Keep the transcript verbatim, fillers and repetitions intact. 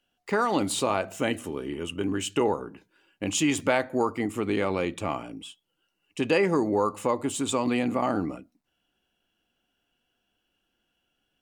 Carolyn's sight, thankfully, has been restored, and she's back working for the L A Times. Today, her work focuses on the environment.